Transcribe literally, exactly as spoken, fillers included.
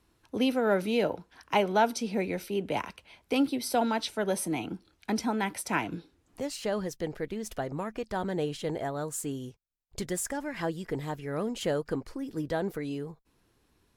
Leave a review. I love to hear your feedback. Thank you so much for listening. Until next time. This show has been produced by Market Domination, L L C. To discover how you can have your own show completely done for you,